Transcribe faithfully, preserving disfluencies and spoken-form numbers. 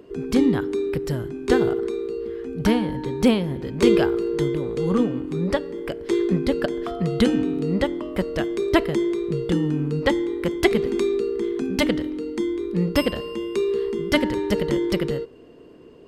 dinner, kata, da, da, da, da, da, digga, do, do, room, daka, daka, doom, daka, da, daka, doom, daka, daka, daka, daka, daka, daka, daka, daka, daka, daka.